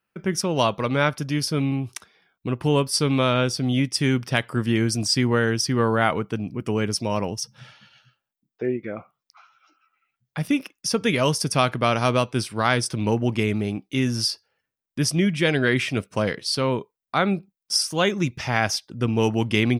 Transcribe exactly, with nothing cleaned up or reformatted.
Pixel a lot, but I'm gonna have to do some. I'm gonna pull up some uh, some YouTube tech reviews and see where see where we're at with the with the latest models. There you go. I think something else to talk about. How about this rise to mobile gaming is this new generation of players. So I'm slightly past the mobile gaming